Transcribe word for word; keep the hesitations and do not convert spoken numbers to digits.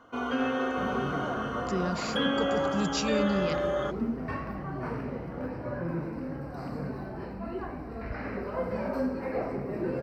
Ты ошибка подключения.